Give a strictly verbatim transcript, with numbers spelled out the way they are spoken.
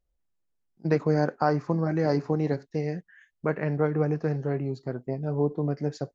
देखो यार, आईफोन वाले आईफोन ही रखते हैं, बट एंड्रॉइड वाले तो एंड्रॉइड यूज करते हैं ना, वो तो मतलब सब